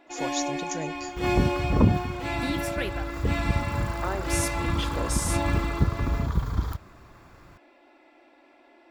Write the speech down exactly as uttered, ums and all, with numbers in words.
Force them to drink. Eve's Reaper. I'm speechless.